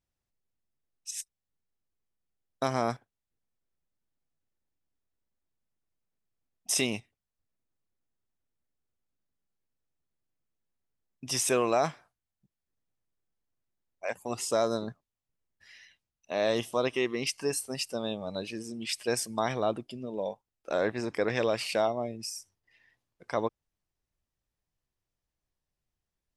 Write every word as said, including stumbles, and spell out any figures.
Aham. Sim. De celular? É forçada, né? É, e fora que é bem estressante também, mano. Às vezes eu me estresso mais lá do que no LoL. Às vezes eu quero relaxar, mas acaba.